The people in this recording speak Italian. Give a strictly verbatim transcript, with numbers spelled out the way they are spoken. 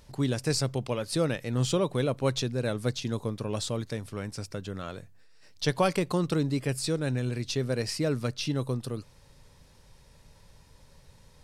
in cui la stessa popolazione, e non solo quella, può accedere al vaccino contro la solita influenza stagionale. C'è qualche controindicazione nel ricevere sia il vaccino contro il